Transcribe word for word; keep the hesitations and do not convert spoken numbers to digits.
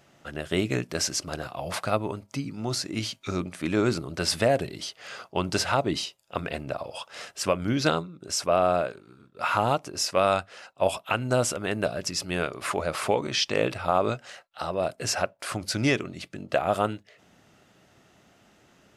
Meine Regel, das ist meine Aufgabe und die muss ich irgendwie lösen und das werde ich und das habe ich am Ende auch. Es war mühsam, es war hart, es war auch anders am Ende, als ich es mir vorher vorgestellt habe, aber es hat funktioniert und ich bin daran